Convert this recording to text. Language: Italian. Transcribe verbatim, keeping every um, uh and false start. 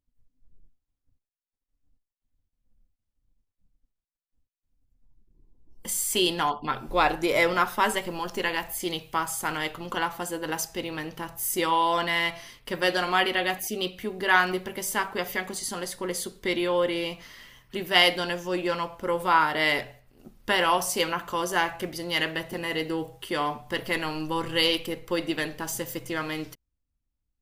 Sì, no, ma guardi, è una fase che molti ragazzini passano, è comunque la fase della sperimentazione, che vedono magari i ragazzini più grandi, perché sa, qui a fianco ci sono le scuole superiori, li vedono e vogliono provare, però sì, è una cosa che bisognerebbe tenere d'occhio, perché non vorrei che poi diventasse effettivamente